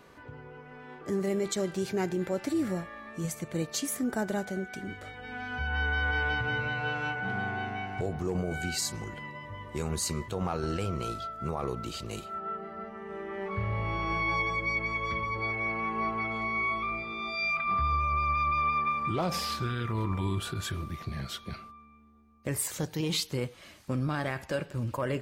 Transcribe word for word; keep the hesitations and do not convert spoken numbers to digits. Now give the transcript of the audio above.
în vreme ce odihna, dimpotrivă, este precis încadrată în timp. Oblomovismul e un simptom al lenei, nu al odihnei. Lasă rolul să se odihnească. Îl sfătuiește un mare actor pe un coleg